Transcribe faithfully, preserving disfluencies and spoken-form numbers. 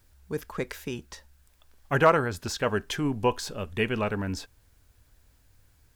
with quick feet. Our daughter has discovered two books of David Letterman's